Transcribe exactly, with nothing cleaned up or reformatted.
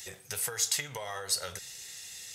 The first two bars of the